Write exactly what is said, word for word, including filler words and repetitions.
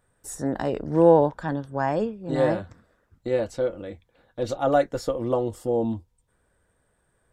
It's a raw kind of way, you know? Yeah, yeah, totally. It's, I like the sort of long form